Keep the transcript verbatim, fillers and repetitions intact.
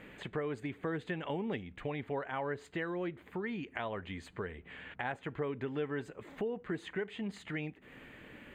Astepro is the first and only twenty-four hour steroid-free allergy spray. Astepro delivers full prescription strength